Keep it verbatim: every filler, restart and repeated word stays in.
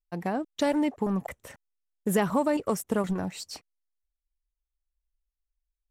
Uwaga, czarny punkt. Zachowaj ostrożność.